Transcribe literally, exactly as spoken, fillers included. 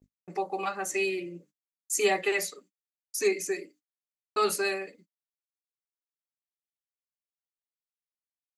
un poco más así, sí a queso. Sí, sí. Entonces,